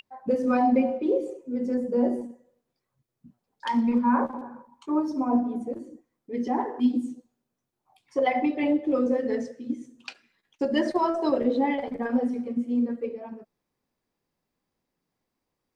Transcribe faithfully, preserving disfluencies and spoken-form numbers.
this one big piece, which is this, and you have two small pieces, which are these. So let me bring closer this piece. So this was the original diagram, as you can see in the figure on the